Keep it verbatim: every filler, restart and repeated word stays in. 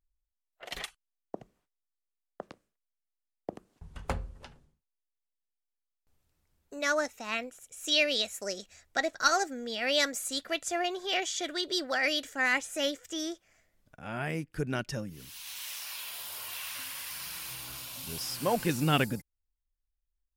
No offense, seriously, but if all of Miriam's secrets are in here, should we be worried for our safety? I could not tell you. The smoke is not a good...